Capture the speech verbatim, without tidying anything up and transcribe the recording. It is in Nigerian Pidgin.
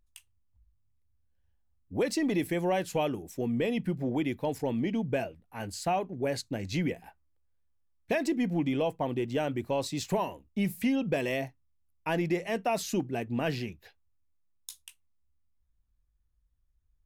Wetin be the favorite swallow for many people wey dey come from middle belt and southwest Nigeria? Plenty people dey love pounded yam because e strong, e fill belle, and e dey enter soup like magic.